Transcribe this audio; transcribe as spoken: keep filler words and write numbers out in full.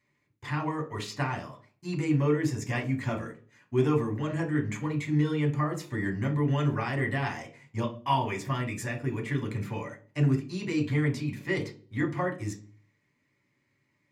Power or style, eBay Motors has got you covered. With over one hundred twenty-two million parts for your number one ride or die, you'll always find exactly what you're looking for. And with eBay Guaranteed Fit, your part is